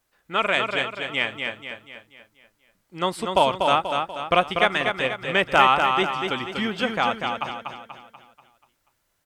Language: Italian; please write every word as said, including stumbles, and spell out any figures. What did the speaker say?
Non regge, non regge niente. niente. Non supporta, non supporta praticamente, praticamente metà, metà dei titoli più giocati.